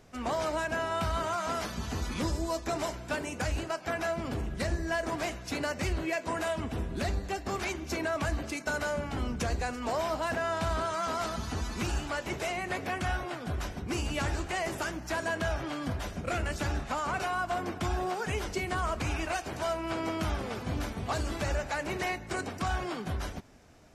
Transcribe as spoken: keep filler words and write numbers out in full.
మోహన నువ్వు ఒక మొక్కని దైవ కణం ఎల్లరూ మెచ్చిన దివ్య గుణం లెక్కకు మించిన మంచితనం జగన్మోహన నీ మది తేనె కణం నీ అడుగే సంచలనం రణశంఖారావం పూరించిన వీరత్వం అలు పెరగని నేత్రుత్వం